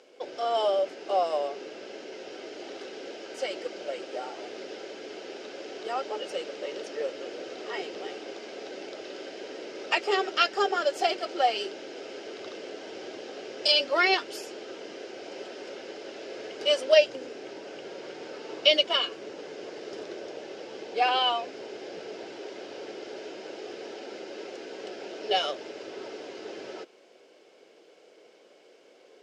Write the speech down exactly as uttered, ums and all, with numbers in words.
of uh, Take a Play, y'all. Y'all go to Take a Play. That's real good. I ain't playing. I come, I come out of Take a Play, and Gramps is waiting in the car. Y'all, no.